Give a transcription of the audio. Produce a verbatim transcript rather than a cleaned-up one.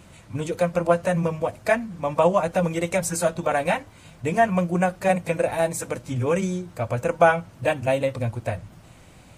menunjukkan perbuatan memuatkan, membawa atau mengirimkan sesuatu barangan dengan menggunakan kenderaan seperti lori, kapal terbang dan lain-lain pengangkutan.